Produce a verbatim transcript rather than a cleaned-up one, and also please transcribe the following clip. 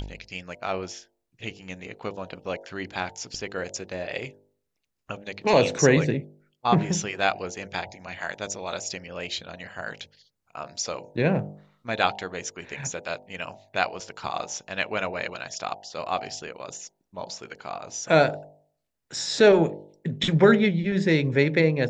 nicotine. Like I was taking in the equivalent of like three packs of cigarettes a day of nicotine. Oh, that's crazy. So, like, obviously, that was impacting my heart. That's a lot of stimulation on your heart. Um, so yeah, my doctor basically thinks that that you know that was the cause, and it went away when I stopped. So obviously, it was mostly the cause. So. Uh, so were you using vaping as